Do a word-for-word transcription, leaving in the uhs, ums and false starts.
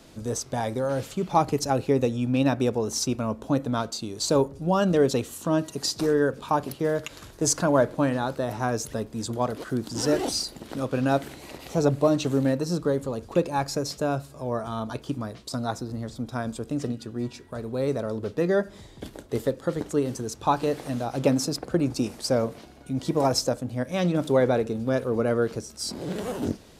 this bag, there are a few pockets out here that you may not be able to see, but I'll point them out to you. So one, there is a front exterior pocket here. This is kind of where I pointed out that it has like these waterproof zips. You can open it up. It has a bunch of room in it. This is great for like quick access stuff, or um, I keep my sunglasses in here sometimes, or things I need to reach right away that are a little bit bigger. They fit perfectly into this pocket, and uh, again, this is pretty deep, so you can keep a lot of stuff in here, and you don't have to worry about it getting wet or whatever, because it's